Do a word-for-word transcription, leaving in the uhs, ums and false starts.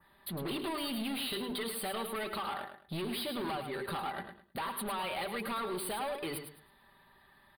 We believe you shouldn't just settle for a car. You should love your car. That's why every car we sell is